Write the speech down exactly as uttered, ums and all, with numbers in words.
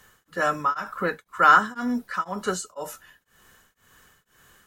Der Margaret Graham, Countess of